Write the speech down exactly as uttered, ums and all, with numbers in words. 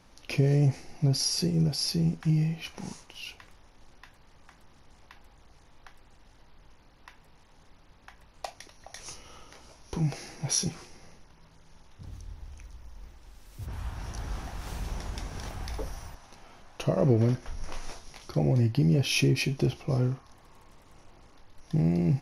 Okay, let's see, let's see, E A Sports. Boom, let's see. Terrible, man. Come on here, give me a shapeshift this player. Hmm.